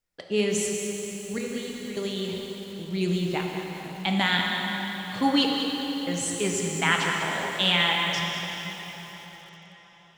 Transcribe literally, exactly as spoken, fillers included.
is really, really, really valuable, and that who we is is magical, and